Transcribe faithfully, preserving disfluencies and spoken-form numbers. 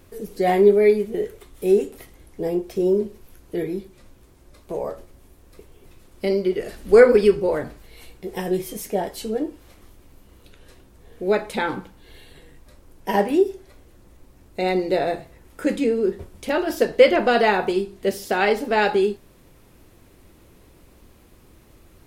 This is January the eighth, nineteen thirty-four. And uh, where were you born? In Abbey, Saskatchewan. What town? Abbey. And uh, could you tell us a bit about Abbey, the size of Abbey?